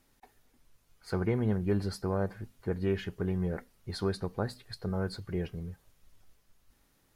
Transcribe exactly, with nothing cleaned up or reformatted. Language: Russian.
Со временем гель застывает в твердейший полимер, и свойства пластика становятся прежними.